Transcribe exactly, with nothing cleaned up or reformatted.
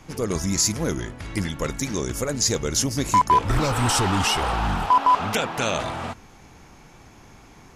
A los diecinueve, en el partido de Francia versus México. Radio Solution. Data.